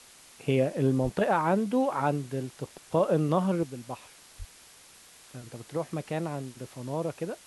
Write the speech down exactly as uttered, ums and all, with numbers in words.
هي المنطقة عنده عند التقاء النهر بالبحر، فانت بتروح مكان عند فنارة كده